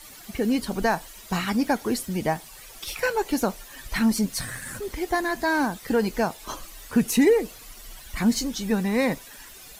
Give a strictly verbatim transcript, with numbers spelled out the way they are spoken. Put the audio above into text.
변이 저보다 많이 갖고 있습니다. 기가 막혀서 당신 참 대단하다. 그러니까 그치? 당신 주변에